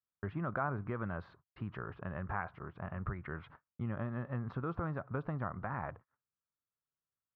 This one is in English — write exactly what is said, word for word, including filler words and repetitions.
You know, God has given us teachers and, and pastors and, and preachers, you know, and, and so those things, those things aren't bad.